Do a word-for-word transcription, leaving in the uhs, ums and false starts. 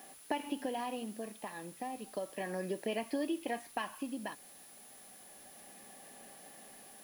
Particolare importanza ricoprono gli operatori tra spazi di banda.